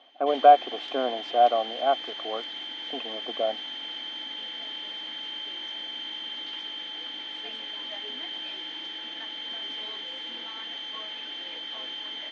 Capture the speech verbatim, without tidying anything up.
I went back to the stern and sat on the after thwart, thinking of the gun.